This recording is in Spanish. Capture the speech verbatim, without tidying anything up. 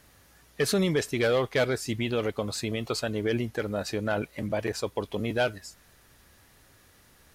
Es un investigador que ha recibido reconocimientos a nivel internacional en varias oportunidades.